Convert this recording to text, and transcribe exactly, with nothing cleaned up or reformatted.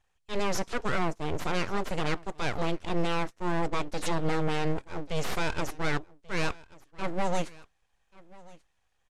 And there's a couple other things, and I, once again, I put that link in there for the Digital Nomad visa as well. But I really,